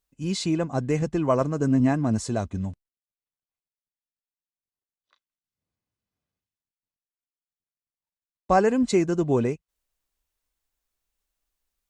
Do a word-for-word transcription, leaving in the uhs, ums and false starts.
ഈ ശീലം അദ്ദേഹത്തിൽ വളർന്നതെന്ന് ഞാൻ മനസ്സിലാക്കുന്നു. പലരും ചെയ്തതുപോലെ